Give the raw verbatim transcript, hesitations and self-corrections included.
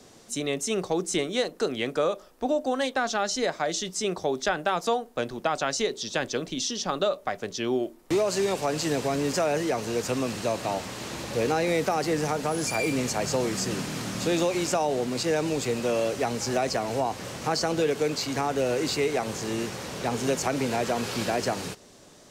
今年进口检验更严格，不过国内大闸蟹还是进口占大宗，本土大闸蟹只占整体市场的百分之五。主要是因为环境的关系，再来是养殖的成本比较高。对，那因为大蟹是它它是采一年采收一次，所以说依照我们现在目前的养殖来讲的话，它相对的跟其他的一些养殖养殖的产品来讲比来讲。